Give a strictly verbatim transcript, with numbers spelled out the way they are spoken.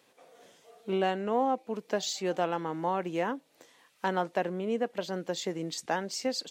La no aportació de la memòria en el termini de presentació d'instàncies